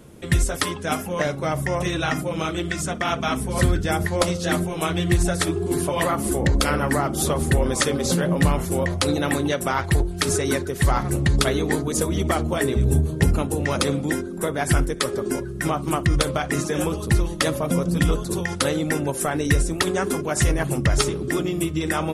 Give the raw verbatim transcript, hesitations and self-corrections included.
Missa Fita for Equa for Hila for Mammy Missa Baba for Soja for Teacher for Mammy Missa Suku for Rap for Ghana rap soft for me say me straight on man for when I'm on your back he say yet the fact but you will say you back one ebu Okambo mo embu Crab Asante Protocol Map map beba is the motto Yamfa for to lotto When you move franny yes you munya to was any home pass you need